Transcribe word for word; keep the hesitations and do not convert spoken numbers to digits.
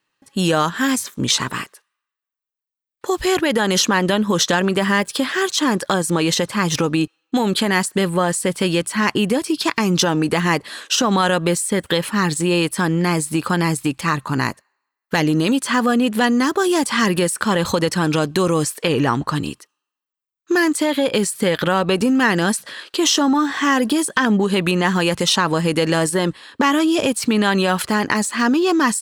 یا حذف می شود. پوپر به دانشمندان هشدار می دهد که هرچند آزمایش تجربی ممکن است به واسطه تأییداتی که انجام می دهد شما را به صدق فرضیه تان نزدیک و نزدیک تر کند. ولی نمی توانید و نباید هرگز کار خودتان را درست اعلام کنید. منطق استقرا بدین معناست که شما هرگز انبوه بی نهایت شواهد لازم برای اطمینان یافتن از همه مسائل